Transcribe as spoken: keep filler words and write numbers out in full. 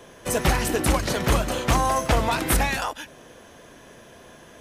to pass the torch and put on for my town.